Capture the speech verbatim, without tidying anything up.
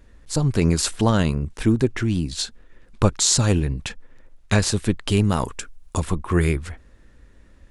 Something is flying through the trees, but silent, as if it came out of a grave.